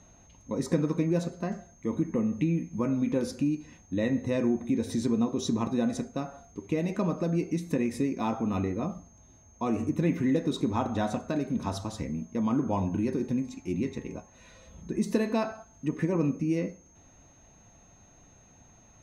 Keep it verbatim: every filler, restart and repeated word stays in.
और इसके अंदर तो कहीं भी आ सकता है, क्योंकि इक्कीस मीटर्स की लेंथ है, रोप की रस्सी से बना हो, तो उससे बाहर तो जा नहीं सकता। तो कहने का मतलब ये इस तरह से आर को ना लेगा और इतना ही फील्ड है तो उसके बाहर जा सकता है, लेकिन खास पास है नहीं, या मान लो बाउंड्री है तो इतनी एरिया चलेगा। तो इस तरह का जो फिगर बनती है